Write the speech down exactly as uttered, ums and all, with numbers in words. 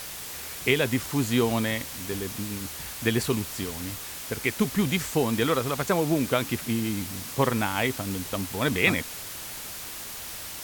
e la diffusione delle, delle soluzioni. Perché tu più diffondi, allora se la facciamo ovunque, anche i fornai fanno il tampone, bene,